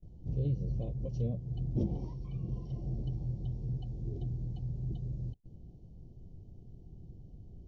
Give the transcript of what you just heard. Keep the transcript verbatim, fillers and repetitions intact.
Jesus, fuck, watch out.